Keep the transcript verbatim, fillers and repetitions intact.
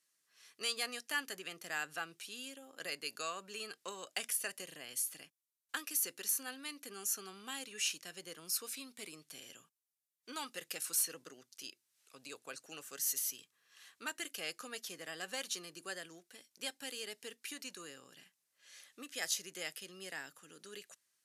Negli anni Ottanta diventerà vampiro, re dei goblin o extraterrestre, anche se personalmente non sono mai riuscita a vedere un suo film per intero. Non perché fossero brutti, oddio qualcuno forse sì, ma perché è come chiedere alla Vergine di Guadalupe di apparire per più di due ore. Mi piace l'idea che il miracolo duri